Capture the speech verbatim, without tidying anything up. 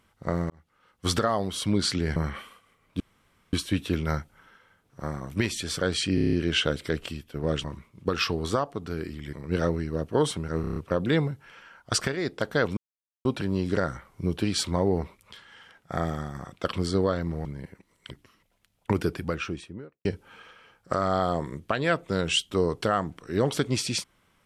в здравом смысле действительно вместе с Россией решать какие-то важные Большого Запада или мировые вопросы, мировые проблемы, а скорее это такая внутренняя игра внутри самого так называемого вот этой большой семерки. Понятно, что Трамп, и он, кстати, не стесняется,